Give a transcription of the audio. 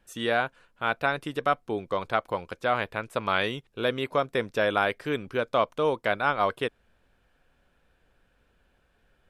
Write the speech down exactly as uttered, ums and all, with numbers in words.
เซียหาทางที่จะปรับปรุงกองทัพของเขาเจ้าให้ทันสมัยและมีความเต็มใจหลายขึ้นเพื่อตอบโต้การอ้างเอาเขต